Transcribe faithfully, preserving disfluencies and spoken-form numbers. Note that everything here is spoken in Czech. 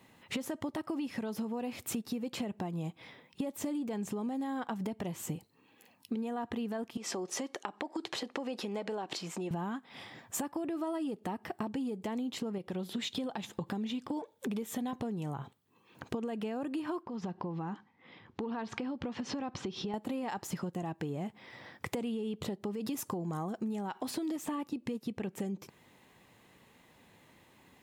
že se po takových rozhovorech cítí vyčerpaně, je celý den zlomená a v depresi. Měla prý velký soucit a pokud předpověď nebyla příznivá, zakódovala ji tak, aby ji daný člověk rozluštil až v okamžiku, kdy se naplnila. Podle Georgiho Kozakova, bulharského profesora psychiatrie a psychoterapie, který její předpovědi zkoumal, měla osmdesát pět procent